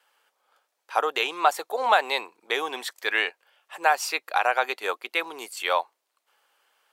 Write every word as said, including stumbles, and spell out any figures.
바로 내 입맛에 꼭 맞는 매운 음식들을 하나씩 알아가게 되었기 때문이지요.